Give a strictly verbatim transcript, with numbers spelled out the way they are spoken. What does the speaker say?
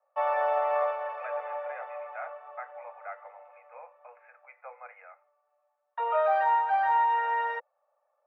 L'Agència Rehabilitat va col·laborar com a monitor al circuit d'Almeria.